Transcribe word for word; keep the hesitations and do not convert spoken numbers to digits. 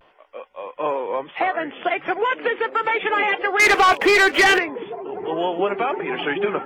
Uh, oh, I'm sorry. Heaven's sakes, and what's this information I had to read about Peter Jennings? Well, what about Peter, sir? He's doing a